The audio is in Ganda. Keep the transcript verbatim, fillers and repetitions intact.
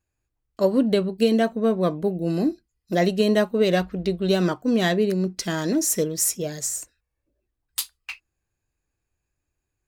Obudde bugenda kuba bwa bbugumu nga ligenda kubeera ku diguli amakumi abiri mu ttaano Celsius.